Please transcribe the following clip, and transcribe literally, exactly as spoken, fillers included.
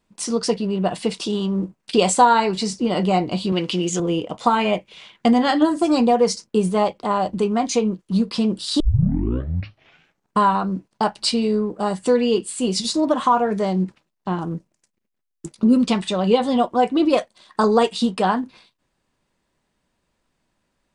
So it looks like you need about fifteen P S I, which is, you know, again, a human can easily apply it. And then another thing I noticed is that uh, they mentioned you can heat um, up to uh, thirty-eight C, so just a little bit hotter than um, room temperature. Like you definitely don't, like maybe a, a light heat gun.